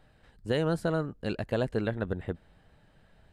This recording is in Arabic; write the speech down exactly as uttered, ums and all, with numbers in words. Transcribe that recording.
زي مثلا الاكلات اللي احنا بنحب